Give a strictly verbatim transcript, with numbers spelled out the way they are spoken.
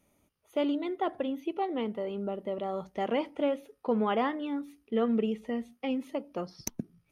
Se alimenta principalmente de invertebrados terrestres como arañas, lombrices e insectos.